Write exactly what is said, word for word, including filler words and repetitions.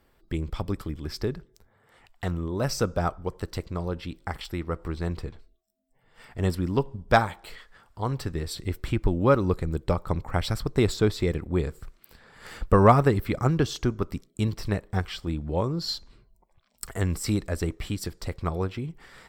being publicly listed and less about what the technology actually represented. And as we look back onto this, if people were to look in the dot-com crash, that's what they associate it with. But rather, if you understood what the internet actually was and see it as a piece of technology